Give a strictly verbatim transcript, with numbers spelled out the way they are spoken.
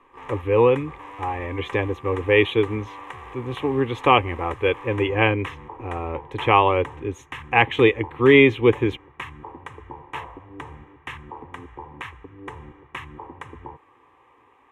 a villain. I understand his motivations. This is what we were just talking about, that in the end, uh, T'Challa is actually agrees with his...